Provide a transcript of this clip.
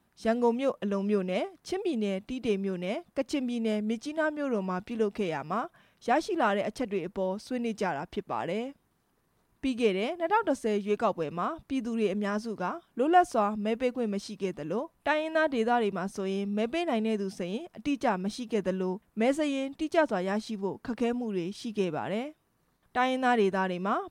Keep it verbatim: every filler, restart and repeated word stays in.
ရန်ကုန်မြို့အလုံမြို့နယ်ချင်းပြည်နယ်တီးတိမ်မြို့နယ်ကချင်ပြည်နယ်မြစ်ကြီးနားမြို့တို့မှာပြုလုပ်ခဲ့ရမှာရရှိလာတဲ့အချက်တွေအပေါ်ဆွေးနွေးကြတာဖြစ်ပါတယ်။ပြီးခဲ့တဲ့၂၀၁၀ရွေးကောက်ပွဲမှာပြည်သူတွေအများစုကလွတ်လပ်စွာမဲပေးခွင့်မရှိခဲ့သလိုတိုင်းရင်းသားဒေသတွေမှာဆိုရင်မဲပေးနိုင်တဲ့သူဆိုရင်အတိအကျမရှိခဲ့သလိုမဲစရင်တိကျစွာရရှိဖို့ခက်ခဲမှုတွေရှိခဲ့ပါတယ်။တိုင်းရင်းသားဒေသတွေမှာ